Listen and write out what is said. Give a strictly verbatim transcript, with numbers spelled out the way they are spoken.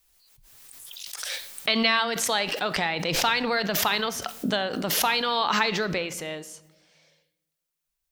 And now it's like, okay, they find where the final, the, the final Hydra base is.